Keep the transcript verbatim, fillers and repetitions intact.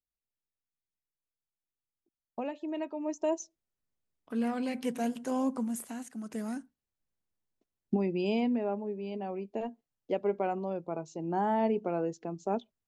Hola Jimena, ¿cómo estás? Hola, hola, ¿qué tal todo? ¿Cómo estás? ¿Cómo te va? Muy bien, me va muy bien ahorita, ya preparándome para cenar y para descansar.